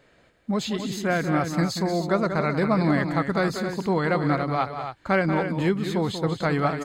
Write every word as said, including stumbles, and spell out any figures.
もしイスラエルが戦争をガザからレバノンへ拡大することを選ぶならば、彼の重武装した部隊は